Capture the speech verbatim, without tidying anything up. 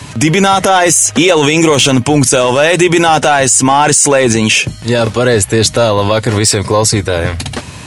Dibinātājs, ielu vingrošana punkts el vē dibinātājs Māris Slēdziņš. Jā, pareizi, tieši tā. Labvakar visiem klausītājiem.